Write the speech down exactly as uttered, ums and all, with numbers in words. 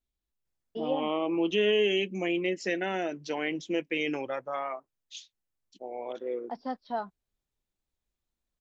ये आ, मुझे एक महीने से ना जॉइंट्स में पेन हो रहा था। और अच्छा अच्छा।